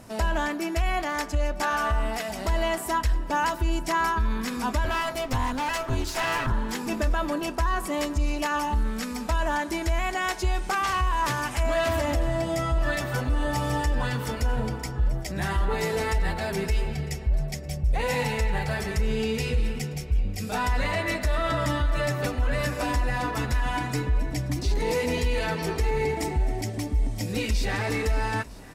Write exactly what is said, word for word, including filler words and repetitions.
Balandi nena chepa, balesa pafita, balandi bala wisha, mibemba muni pasenjila, balandi nena chepa. When for more, when for more, na wele nakabili, eh nakabili, baleni tonge femule bala banandi, cheni amude, ni shalila.